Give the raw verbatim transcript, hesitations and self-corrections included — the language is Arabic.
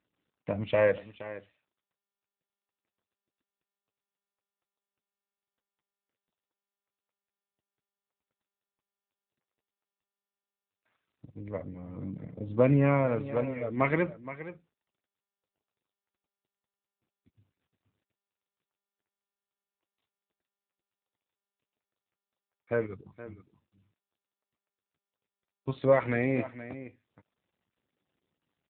لا مش عارف. مش عارف. لا ما... اسبانيا اسبانيا المغرب. المغرب. حلو ده. حلو. بص بقى احنا ايه. احنا ايه